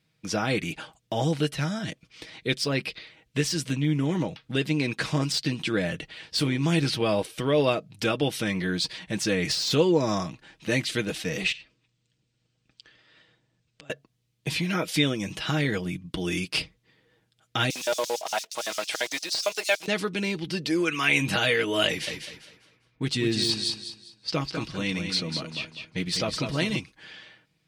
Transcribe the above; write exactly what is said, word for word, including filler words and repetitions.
anxiety all the time. It's like this is the new normal, living in constant dread. So we might as well throw up double fingers and say, so long, thanks for the fish. But if you're not feeling entirely bleak, I know I plan on trying to do something I've never been able to do in my entire life, which is, which is stop, stop complaining, complaining so much. So much. Maybe, Maybe stop, stop complaining.